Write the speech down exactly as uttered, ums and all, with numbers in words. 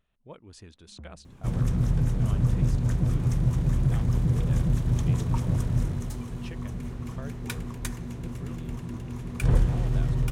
What was his disgust, however, on tasting the food? The chicken, cardboard, the fruit, all that